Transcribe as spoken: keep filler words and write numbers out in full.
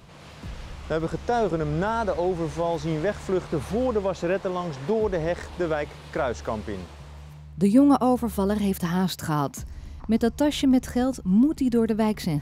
We hebben getuigen hem na de overval zien wegvluchten voor de wasseretten langs door de heg de wijk Kruiskamp in. De jonge overvaller heeft haast gehad. Met dat tasje met geld moet hij door de wijk zijn